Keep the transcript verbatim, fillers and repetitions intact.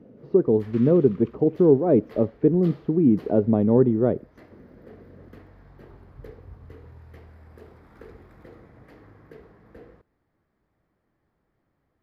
circles denoted the cultural rights of Finland Swedes as minority rights.